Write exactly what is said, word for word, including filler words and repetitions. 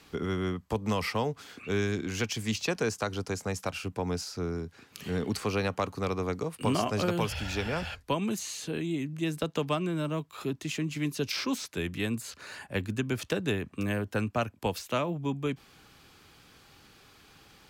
podnoszą. Rzeczywiście to jest tak, że to jest najstarszy pomysł utworzenia Parku Narodowego w Polsce, no, na polskich ziemiach? Pomysł jest datowany na rok tysiąc dziewięćset szósty, więc gdyby wtedy ten park powstał, byłby